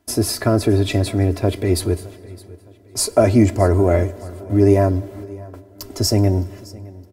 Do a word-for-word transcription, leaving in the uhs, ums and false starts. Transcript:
This concert is a chance for me to touch base with a huge part of who I really am, to sing in